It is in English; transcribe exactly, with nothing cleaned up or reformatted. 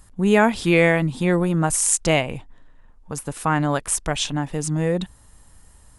"We are here, and here we must stay," was the final expression of his mood.